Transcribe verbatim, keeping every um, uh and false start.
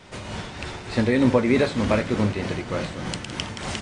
Mi sento io un po' di vita, sono parecchio contento di questo.